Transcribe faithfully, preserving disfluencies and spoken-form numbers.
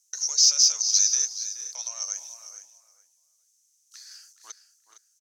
Des fois, ça, ça vous aider pendant la réunion.